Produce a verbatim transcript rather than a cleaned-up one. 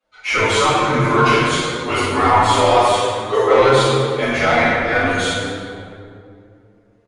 Show some convergence with ground sloths, gorillas, and giant pandas.